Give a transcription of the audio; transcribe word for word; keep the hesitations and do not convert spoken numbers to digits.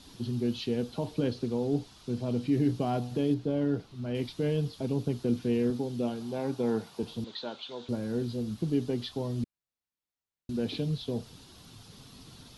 in good shape. Tough place to go. We've had a few bad days there, in my experience. I don't think they'll fear going down there. They're, they're some exceptional players and could be a big scoring condition. So